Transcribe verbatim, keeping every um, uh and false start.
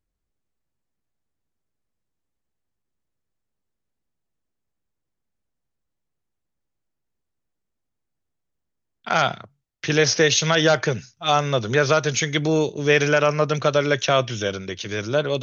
Ha, PlayStation'a yakın. Anladım. Ya zaten çünkü bu veriler anladığım kadarıyla kağıt üzerindeki veriler. O